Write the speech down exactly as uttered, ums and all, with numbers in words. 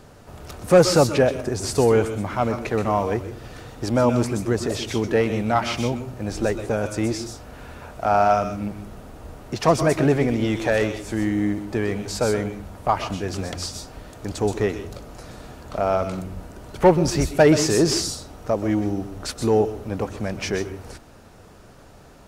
The first subject is the story of Mohammed Kiranawi. He's a male Muslim British Jordanian national in his late thirties. Um, he's trying to make a living in the U K through doing sewing fashion business in Torquay. Um, the problems he faces that we will explore in the documentary